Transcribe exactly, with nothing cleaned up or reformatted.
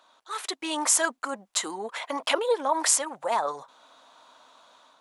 After being so good too, and coming along so well.